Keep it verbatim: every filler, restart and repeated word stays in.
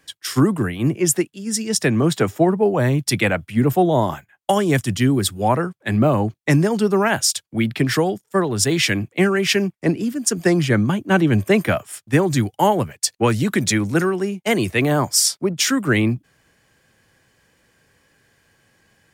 TruGreen is the easiest and most affordable way to get a beautiful lawn. All you have to do is water and mow, and they'll do the rest. Weed control, fertilization, aeration, and even some things you might not even think of. They'll do all of it, while you can do literally anything else. With TruGreen,